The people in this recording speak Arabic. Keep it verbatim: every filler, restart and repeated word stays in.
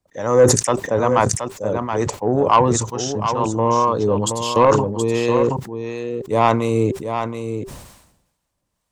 يعني هو دلوقتي في ثالثة جامعة في ثالثة جامعة كلية حقوق، عاوز يخش إن شاء الله يبقى مستشار، ويعني يعني